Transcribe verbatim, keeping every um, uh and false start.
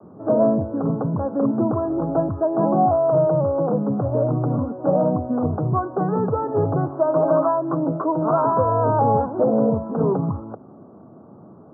Thank you, having too many friends say away. Thank you, thank you. Montelezoni se sale lo vanni kuwa. Thank you, thank you.